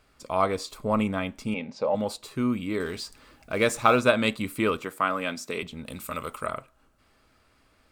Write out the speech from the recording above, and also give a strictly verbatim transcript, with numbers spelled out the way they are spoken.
It's August twenty nineteen, so almost two years. I guess, how does that make you feel that you're finally on stage in, in front of a crowd?